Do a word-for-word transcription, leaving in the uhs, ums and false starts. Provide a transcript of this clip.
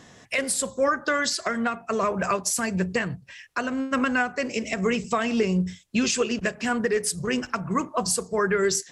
And supporters are not allowed outside the tent. Alam naman natin in every filing, usually the candidates bring a group of supporters